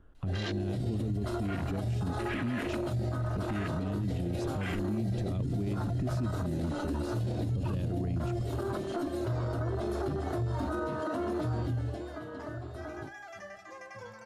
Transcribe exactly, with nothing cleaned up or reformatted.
I have not overlooked the objections to each, but the advantages are believed to outweigh the disadvantages of that arrangement.